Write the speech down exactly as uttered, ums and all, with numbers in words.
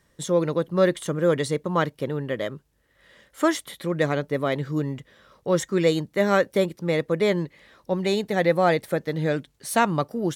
Han såg något mörkt som rörde sig på marken under dem. Först trodde han att det var en hund och skulle inte ha tänkt mer på den om det inte hade varit för att den höll samma kos